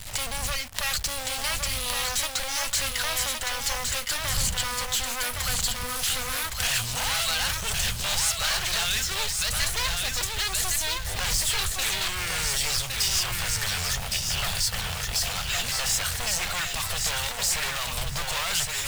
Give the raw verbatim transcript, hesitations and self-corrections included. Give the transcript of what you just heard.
des nouvelles pertes des lunettes et en fait tout le monde fait grand, fait pas longtemps en photo parce que tu vois pratiquement plus rien. Ben moi voilà, pense pas, t'as raison. Bah c'est ça, ça pose plein de soucis. C'est sûr que les opticiens parce que les opticiens parce que il y a certaines écoles par contre c'est les membres de courage